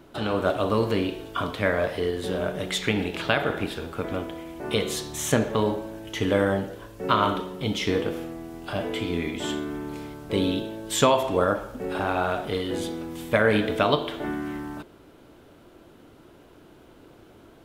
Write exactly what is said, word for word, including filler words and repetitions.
To know that although the Altera is an extremely clever piece of equipment, it's simple to learn and intuitive uh, to use. The software uh, is very developed.